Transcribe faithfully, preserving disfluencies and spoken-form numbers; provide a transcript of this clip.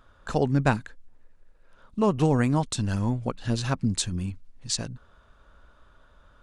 called me back. "Lord Loring ought to know what has happened to me," he said.